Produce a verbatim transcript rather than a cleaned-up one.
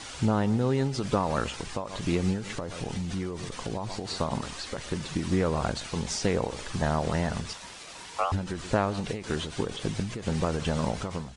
Nine millions of dollars were thought to be a mere trifle in view of the colossal sum expected to be realized from the sale of canal lands, one hundred thousand acres of which had been given by the general government.